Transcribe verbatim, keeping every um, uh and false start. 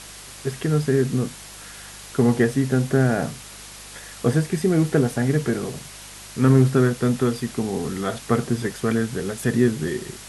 Es que no sé, no, como que así tanta. O sea, es que sí me gusta la sangre, pero no me gusta ver tanto así como las partes sexuales de las series de